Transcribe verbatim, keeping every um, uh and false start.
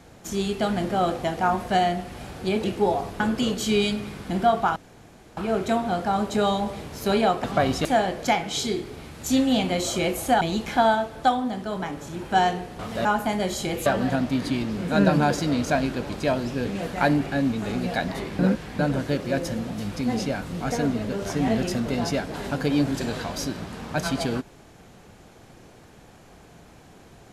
机都能够得高分，也结果当地军能够保佑中和高中所有测战士。 今年的学测每一科都能够满积分，高三的学测文昌帝君，那让他心灵上一个比较一个安安宁的一个感觉，嗯、让他可以比较沉冷静一下，啊，身体的身体的沉淀下，他可以应付这个考试，他祈求。